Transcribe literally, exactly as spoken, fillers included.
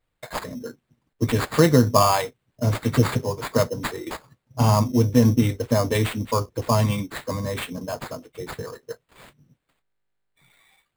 standard, which is triggered by uh, statistical discrepancies, um, would then be the foundation for defining discrimination in that subject case area.